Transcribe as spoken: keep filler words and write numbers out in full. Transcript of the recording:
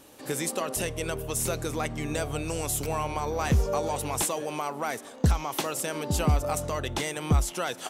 Cause he start taking up for suckers like you never knew and swore on my life. I lost my soul with my rights, caught my first hammer charge, I started gaining my stripes.